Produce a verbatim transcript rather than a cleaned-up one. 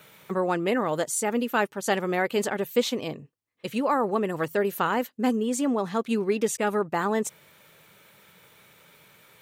Number one mineral that seventy-five percent of Americans are deficient in. If you are a woman over thirty-five, magnesium will help you rediscover balance